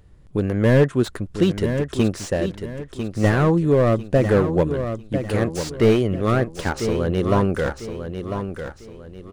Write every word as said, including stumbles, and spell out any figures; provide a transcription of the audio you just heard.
When the marriage was completed, the, the king said, the king "Now you are a beggar woman. You can't stay in my castle any longer."